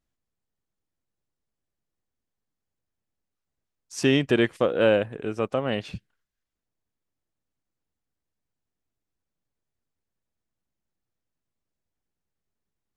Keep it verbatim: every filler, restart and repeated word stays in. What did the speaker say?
Sim, teria que. fa- É, exatamente.